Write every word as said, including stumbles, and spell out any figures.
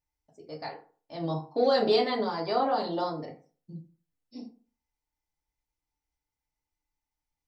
Así que calma. ¿En Moscú, en Viena, en Nueva York o en Londres?